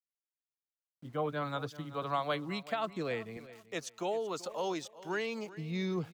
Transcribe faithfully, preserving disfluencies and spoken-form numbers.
You go down another street, you go the wrong way, recalculating. Its goal was to always bring you